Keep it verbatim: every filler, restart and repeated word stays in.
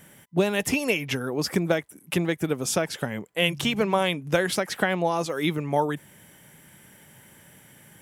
when a teenager was convict- convicted of a sex crime, and keep in mind, their sex crime laws are even more ridiculous.